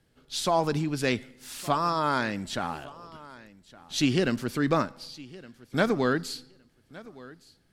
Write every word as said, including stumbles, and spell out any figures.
saw that he was a fine child. She hid him for three months. In other words,